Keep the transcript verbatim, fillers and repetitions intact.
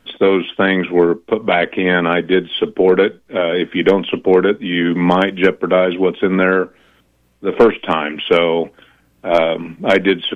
those things were put back in, I did support it. Uh, if you don't support it, you might jeopardize what's in there the first time. So um, I did